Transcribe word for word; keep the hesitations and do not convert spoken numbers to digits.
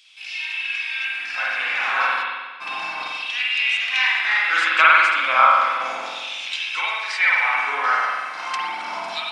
There's a dynasty now. Go up this hill, I'll go around.